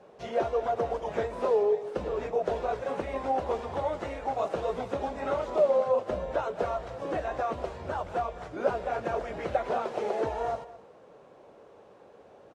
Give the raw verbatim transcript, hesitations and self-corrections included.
Mas o mundo pensou, eu ligo pro trás tranquilo, quando contigo vacilas um segundo e não estou. Down top, stand up, now stop, like that now we beat the clock.